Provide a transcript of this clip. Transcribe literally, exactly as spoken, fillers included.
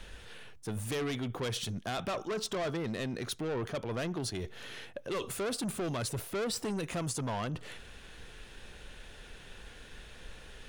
It's a very good question, uh, but let's dive in and explore a couple of angles here. Look, first and foremost, the first thing that comes to mind